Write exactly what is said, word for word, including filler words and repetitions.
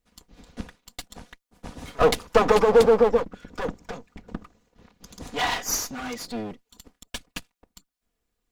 Oh, go, go, go, go, go, go, go, go, go. Yes, nice, dude.